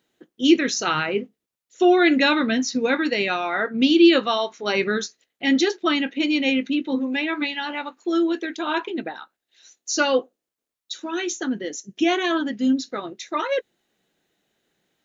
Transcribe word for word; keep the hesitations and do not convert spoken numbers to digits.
either side, foreign governments, whoever they are, media of all flavors, and just plain opinionated people who may or may not have a clue what they're talking about. So try some of this. Get out of the doom scrolling. Try it.